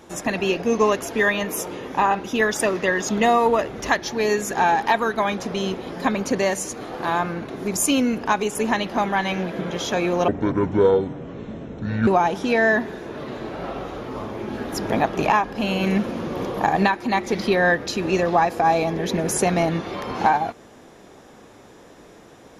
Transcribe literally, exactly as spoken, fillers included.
It's going to be a Google experience um, here, so there's no TouchWiz uh, ever going to be coming to this. Um, we've seen, obviously, Honeycomb running. We can just show you a little bit about the U I here. Let's bring up the app pane. Uh, not connected here to either Wi-Fi, and there's no SIM in. Uh,